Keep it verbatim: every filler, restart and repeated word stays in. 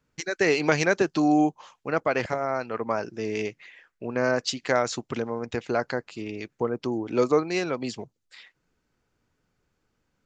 Imagínate, imagínate tú una pareja normal de una chica supremamente flaca que pone tú, los dos miden lo mismo,